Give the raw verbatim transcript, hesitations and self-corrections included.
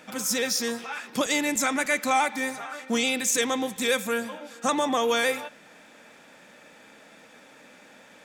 Position, putting in time like I clocked it. We ain't the same, I move different. I'm on my way.